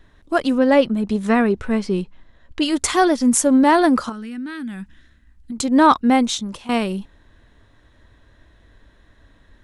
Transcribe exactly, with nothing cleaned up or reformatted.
What you relate may be very pretty, but you tell it in so melancholy a manner, and do not mention Kay.